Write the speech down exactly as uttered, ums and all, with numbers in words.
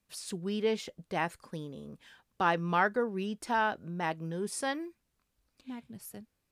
Swedish Death Cleaning by Margareta Magnusson. Magnusson.